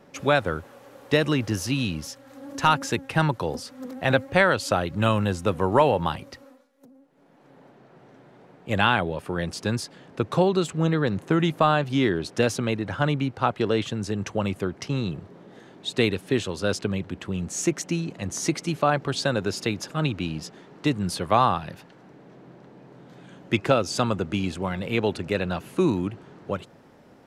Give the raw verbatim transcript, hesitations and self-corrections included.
weather, deadly disease, toxic chemicals, and a parasite known as the varroa mite. In Iowa, for instance, the coldest winter in thirty-five years decimated honeybee populations in twenty thirteen. State officials estimate between sixty and sixty-five percent of the state's honeybees didn't survive. Because some of the bees weren't able to get enough food, what